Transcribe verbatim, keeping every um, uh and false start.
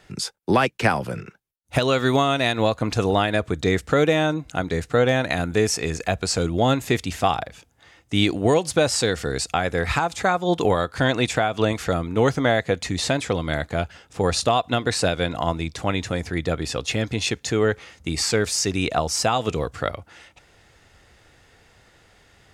like Calvin. Hello, everyone, and welcome to The Lineup with Dave Prodan. I'm Dave Prodan, and this is episode one fifty-five. The world's best surfers either have traveled or are currently traveling from North America to Central America for stop number seven on the twenty twenty-three W S L Championship Tour, the Surf City El Salvador Pro.